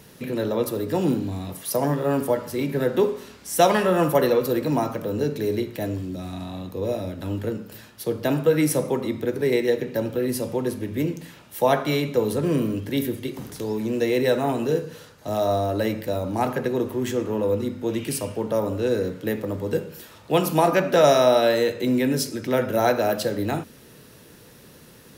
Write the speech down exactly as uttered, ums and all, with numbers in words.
eight hundred levels வரைக்கும் seven hundred forty eight hundred to seven hundred forty levels வரைக்கும் market வந்து clearly can uh, go a downtrend. So temporary support இப்ப இருக்கிற ஏரியாக்கு temporary support is between forty-eight thousand three hundred fifty. So இந்த area தான் வந்து like மார்க்கெட்டுக்கு ஒரு crucial role வந்து இப்போதைக்கு சப்போர்ட்டா வந்து ப்ளே பண்ண போகுது. Once market இங்க இருந்து லிட்டலா drag ஆச்சு அப்படினா